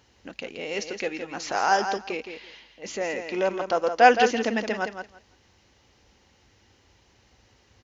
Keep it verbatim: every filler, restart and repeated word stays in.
no que hay esto, que ha habido un asalto, que, ese, que lo han matado a tal, recientemente matado